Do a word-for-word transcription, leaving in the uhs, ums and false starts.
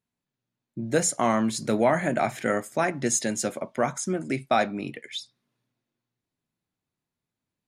This arms the warhead after a flight distance of approximately five meters.